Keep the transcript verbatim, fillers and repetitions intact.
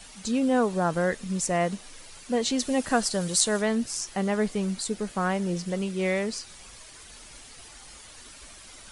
"Do you know, Robert," he said, "that she's been accustomed to servants and everything superfine these many years?"